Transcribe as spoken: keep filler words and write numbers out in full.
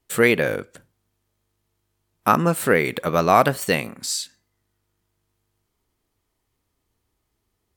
Afraid of. I'm afraid of a lot of things.